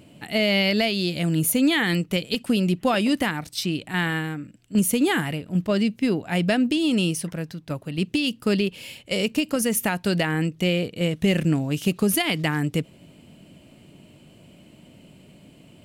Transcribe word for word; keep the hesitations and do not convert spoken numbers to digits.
Eh, lei è un insegnante e quindi può aiutarci a insegnare un po' di più ai bambini, soprattutto a quelli piccoli, eh, che cos'è stato Dante eh, per noi, che cos'è Dante.